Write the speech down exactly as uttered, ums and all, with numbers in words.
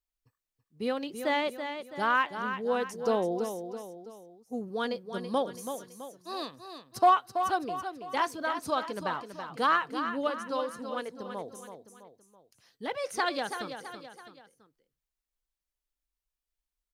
Bill Neat said, God rewards those who want it the most. Mm. Talk to me. That's what I'm talking about. God rewards those who want it the most. Let me tell y'all something.